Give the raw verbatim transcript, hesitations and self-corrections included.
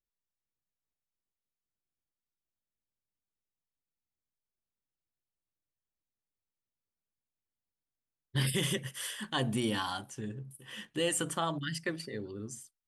Hadi ya tüh. Neyse tamam başka bir şey buluruz.